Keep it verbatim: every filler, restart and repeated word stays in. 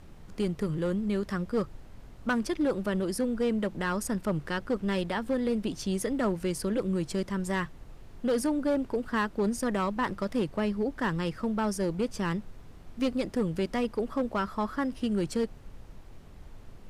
tiền thưởng lớn nếu thắng cược. Bằng chất lượng và nội dung game độc đáo, sản phẩm cá cược này đã vươn lên vị trí dẫn đầu về số lượng người chơi tham gia. Nội dung game cũng khá cuốn, do đó bạn có thể quay hũ cả ngày không bao giờ biết chán. Việc nhận thưởng về tay cũng không quá khó khăn khi người chơi